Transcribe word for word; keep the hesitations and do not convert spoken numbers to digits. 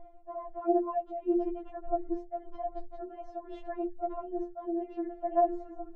One of my duty to get your focus that attempts to place a restraint upon this unmeasured fanaticism.